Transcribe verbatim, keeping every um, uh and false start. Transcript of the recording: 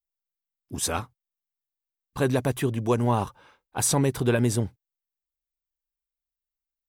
Où ça? Près de la pâture du Bois Noir, à cent mètres de la maison.